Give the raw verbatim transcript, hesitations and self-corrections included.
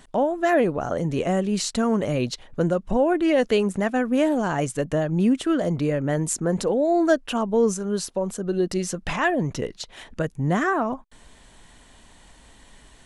All very well in the early Stone Age, when the poor dear things never realized that their mutual endearments meant all the troubles and responsibilities of parentage. But now...